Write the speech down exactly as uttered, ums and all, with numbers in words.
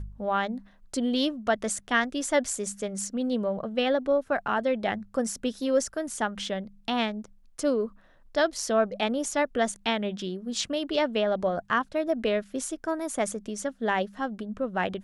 one. To live but a scanty subsistence minimum available for other than conspicuous consumption, and two. To absorb any surplus energy which may be available after the bare physical necessities of life have been provided